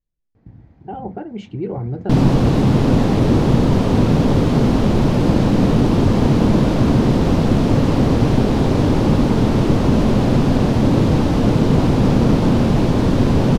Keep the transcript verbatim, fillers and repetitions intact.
لا هو فرق مش كبير، وعامة